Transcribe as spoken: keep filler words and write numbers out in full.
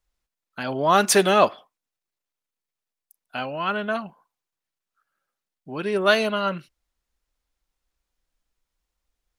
I want to know. I want to know. What are you laying on?